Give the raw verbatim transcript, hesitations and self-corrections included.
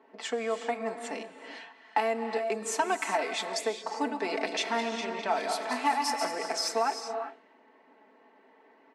through your pregnancy. And in some occasions, there could be a change in dose, perhaps a, a slight